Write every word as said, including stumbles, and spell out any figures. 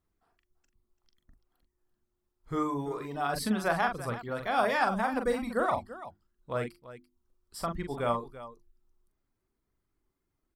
who, you know, as soon as that happens, like, you're like, oh, yeah, I'm having a baby girl. Like, like some people go,